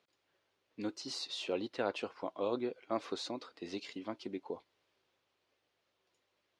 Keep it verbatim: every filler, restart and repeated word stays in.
Notice sur littérature point org, l'infocentre des écrivains québécois.